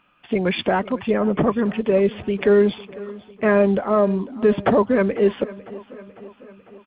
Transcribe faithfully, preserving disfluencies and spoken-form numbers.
distinguished faculty on the program today, speakers, and um, this program is